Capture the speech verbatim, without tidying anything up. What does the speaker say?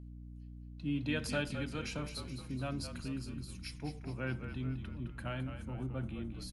Die derzeitige Wirtschafts- und Finanzkrise ist strukturell bedingt und kein vorübergehendes